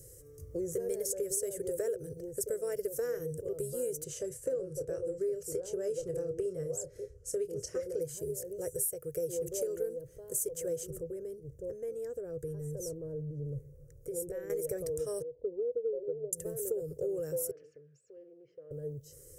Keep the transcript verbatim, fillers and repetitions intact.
The Ministry of Social Development has provided a van that will be used to show films about the real situation of albinos, so we can tackle issues like the segregation of children, the situation for women, and many other albinos. This van is going to pass to inform all our citizens.